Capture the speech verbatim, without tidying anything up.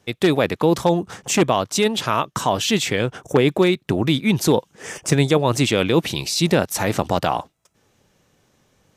对外的沟通，确保监察考试权回归独立运作。前天央广记者刘品希的采访报道。